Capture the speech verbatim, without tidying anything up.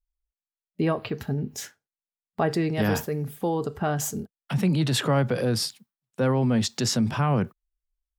the occupant by doing everything yeah. for the person. I think you describe it as they're almost disempowered.